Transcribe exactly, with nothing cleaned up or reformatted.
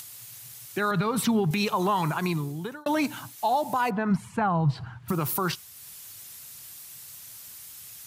There are those who will be alone. I mean, literally all by themselves for the first